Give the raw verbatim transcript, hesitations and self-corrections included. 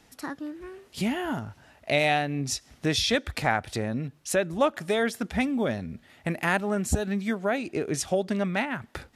Talking about? Yeah. And the ship captain said, look, there's the penguin. And Adolin said, and you're right, it was holding a map.